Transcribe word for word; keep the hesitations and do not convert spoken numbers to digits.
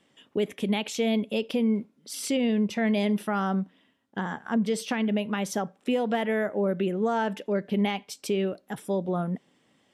with connection, it can soon turn in from uh, I'm just trying to make myself feel better or be loved or connect to a full-blown